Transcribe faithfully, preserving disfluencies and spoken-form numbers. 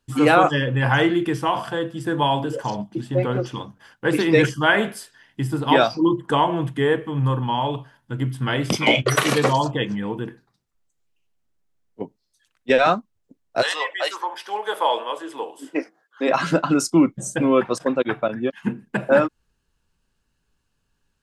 Ist das so Ja, eine, eine heilige Sache, diese Wahl des ich Kanzlers in denke, Deutschland? Weißt du, ich in der denke, Schweiz ist das ja, absolut gang und gäbe und normal. Da gibt es meistens mehrere Wahlgänge, oder? ja, also, Hey, bist du ich, vom Stuhl gefallen? Was ist los? nee, alles gut, ist nur etwas runtergefallen hier. Ähm,